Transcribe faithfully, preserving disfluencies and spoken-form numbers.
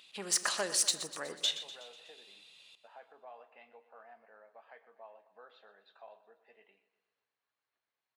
He was close to the bridge. The hyperbolic angle parameter of a hyperbolic versor is called rapidity.